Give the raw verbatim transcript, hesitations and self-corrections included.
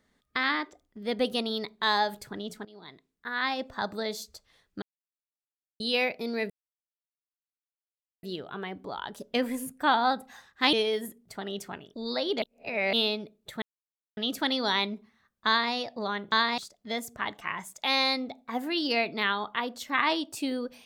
At the beginning of twenty twenty-one, I published my year in review on my blog. It was called Hi Is twenty twenty. Later in twenty twenty-one, I launched this podcast, and every year now I try to